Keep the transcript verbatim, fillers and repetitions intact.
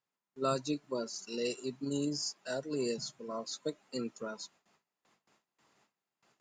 Logic was Ibn's earliest philosophic interest.